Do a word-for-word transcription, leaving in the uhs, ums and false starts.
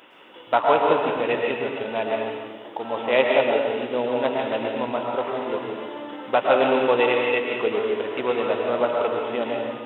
Bajo estas diferencias nacionales, como se ha establecido un nacionalismo más profundo, basado en un poder estético y expresivo de las nuevas producciones,